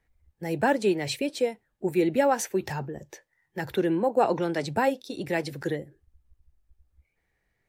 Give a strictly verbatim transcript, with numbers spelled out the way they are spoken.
Najbardziej na świecie uwielbiała swój tablet, na którym mogła oglądać bajki i grać w gry.